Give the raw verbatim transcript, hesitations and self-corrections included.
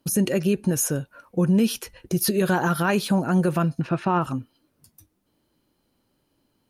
sind Ergebnisse und nicht die zu ihrer Erreichung angewandten Verfahren.